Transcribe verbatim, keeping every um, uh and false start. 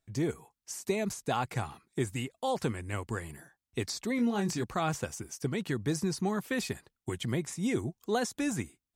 do. Stamps dot com is the ultimate no-brainer. It streamlines your processes to make your business more efficient, which makes you less busy.